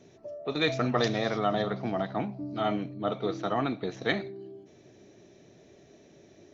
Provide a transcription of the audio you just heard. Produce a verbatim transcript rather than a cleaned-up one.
புதுகை பண்பலை நேயர்கள் அனைவருக்கும் வணக்கம். நான் மருத்துவர் சரவணன் பேசுறேன்.